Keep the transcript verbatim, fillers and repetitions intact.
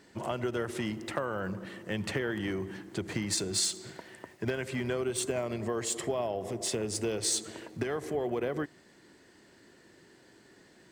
under their feet turn and tear you to pieces. And then if you notice down in verse twelve, it says this, therefore whatever